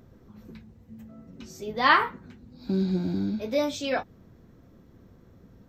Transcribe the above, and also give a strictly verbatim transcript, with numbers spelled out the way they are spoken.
See that? Mm-hmm. It didn't shear.